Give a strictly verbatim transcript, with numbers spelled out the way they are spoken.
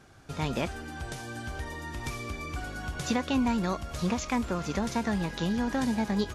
みたいです。千葉県内の東関東自動車道や京葉道路などに